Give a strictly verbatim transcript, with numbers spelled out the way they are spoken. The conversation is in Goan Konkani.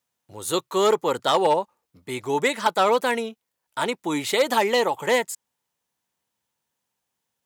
म्हजो कर परतावो बेगोबेग हाताळ्ळो ताणीं आनी पयशेय धाडले रोखडेच.